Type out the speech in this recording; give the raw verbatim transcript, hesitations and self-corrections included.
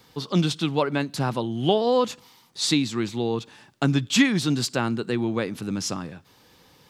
understood what it meant to have a Lord. Caesar is Lord. And the Jews understand that they were waiting for the Messiah.